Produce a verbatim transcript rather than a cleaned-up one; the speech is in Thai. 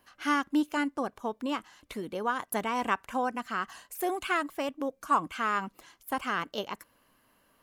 หากมีการตรวจพบเนี่ยถือได้ว่าจะได้รับโทษนะคะซึ่งทาง Facebook ของทางสถานเอกอัคร